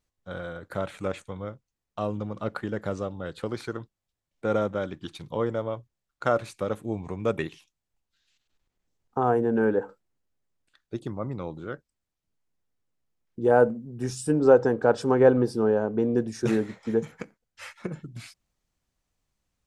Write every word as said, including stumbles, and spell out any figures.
Ee, karşılaşmamı alnımın akıyla kazanmaya çalışırım. Beraberlik için oynamam. Karşı taraf umurumda değil. Aynen öyle. Peki Mami ne olacak? Ya düşsün zaten karşıma gelmesin o ya. Beni de düşürüyor gitgide.